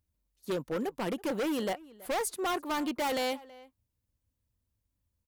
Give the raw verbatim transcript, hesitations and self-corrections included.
என் பொண்ணு படிக்கவே இல்ல, ஃபர்ஸ்ட் மார்க் வாங்கிட்டாளே.